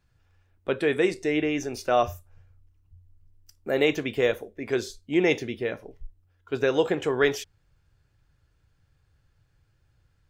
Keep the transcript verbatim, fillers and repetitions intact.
But dude, these D Ds and stuff, they need to be careful, because you need to be careful, because they're looking to rinse